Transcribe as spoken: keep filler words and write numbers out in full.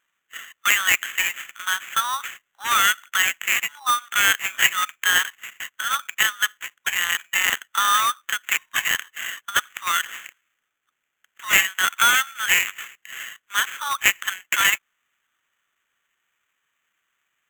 relaxes muscles, work by getting longer and shorter. Look at the picture and out the picture. Look first. When the arm lifts, muscle it contracts.